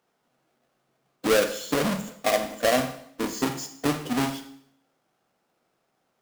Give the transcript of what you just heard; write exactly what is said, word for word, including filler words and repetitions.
Der Sumpfampfer besitzt dick Licht.